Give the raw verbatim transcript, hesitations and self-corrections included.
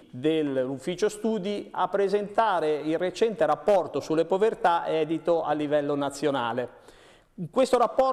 dell'Ufficio Studi a presentare il recente rapporto sulle povertà edito a livello nazionale. Questo rapporto